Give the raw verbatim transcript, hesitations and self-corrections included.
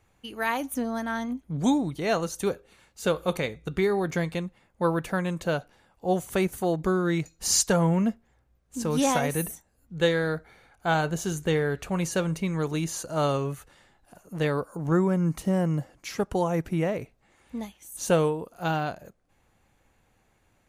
rides we went on. Woo, yeah, let's do it. So, okay, the beer we're drinking, we're returning to Old Faithful Brewery Stone. So yes. excited. Their, uh, this is their twenty seventeen release of their Ruin ten Triple I P A. Nice. So, uh,